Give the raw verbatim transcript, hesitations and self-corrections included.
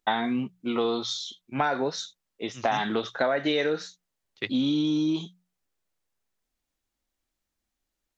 están los magos, están uh-huh. los caballeros sí. y...